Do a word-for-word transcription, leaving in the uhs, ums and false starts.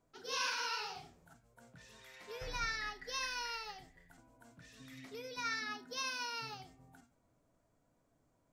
Yay! Lula, yay! Lula, yay!